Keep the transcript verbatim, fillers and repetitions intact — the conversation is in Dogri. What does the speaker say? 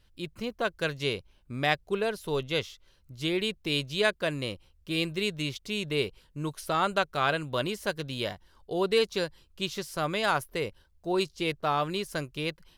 इत्थें तक्कर जे मैकुलर सोजश, जेह्‌ड़ी तेजिया कन्नै केंद्री द्रिश्टी दे नुकसान दा कारण बनी सकदी ऐ, ओह्‌दे च किश समें आस्तै कोई चेतावनी संकेत